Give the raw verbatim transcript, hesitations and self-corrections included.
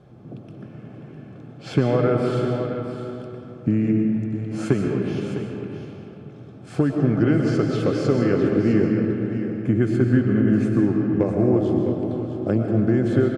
Senhoras e senhores, foi com grande satisfação e alegria que recebi do ministro Barroso a incumbência